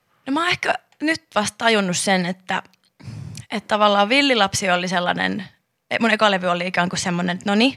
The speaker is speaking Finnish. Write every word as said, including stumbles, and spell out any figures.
No mä oon ehkä nyt vasta tajunnut sen, että, että tavallaan Villilapsi oli sellainen, mun eka levy oli ikään kuin semmoinen, että no niin,